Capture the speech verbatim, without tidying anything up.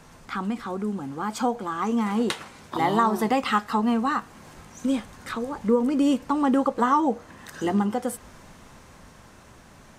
ทำให้เขาดูเหมือนว่าโชคร้ายไงและเราจะได้ทักเขาไงว่าเนี่ยเขาอะดวงไม่ดีต้องมาดูกับเราแล้วมันก็จะ